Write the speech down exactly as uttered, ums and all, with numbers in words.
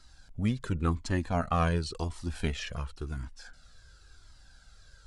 We could not take our eyes off the fish after that.